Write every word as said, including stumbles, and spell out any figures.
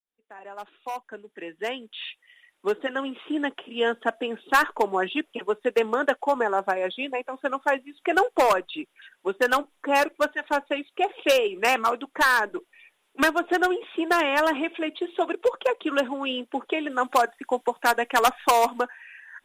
ela foca no presente, você não ensina a criança a pensar como agir, porque você demanda como ela vai agir, né? Então você não faz isso porque não pode. Você não quer que você faça isso porque é feio, né? Mal educado. Mas você não ensina ela a refletir sobre por que aquilo é ruim, por que ele não pode se comportar daquela forma.